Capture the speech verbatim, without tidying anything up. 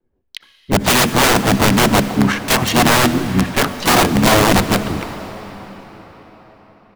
Les pieds sont composés de couches argileuses du fertile Mohenjo-Plateau.